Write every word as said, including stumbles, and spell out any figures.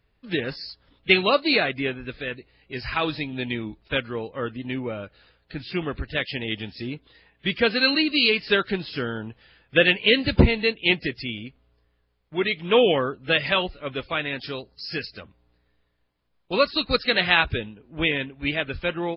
this. They love the idea that the Fed is housing the new federal or the new uh, Consumer Protection Agency because it alleviates their concern that an independent entity would ignore the health of the financial system. Well, let's look what's going to happen when we have the Federal